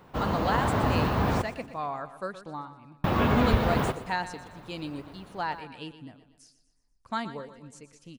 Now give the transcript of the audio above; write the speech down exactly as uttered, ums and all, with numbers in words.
On the last page, second bar, first line, Kulick writes the passage beginning with E flat in eighth notes, Klindworth in sixteenth.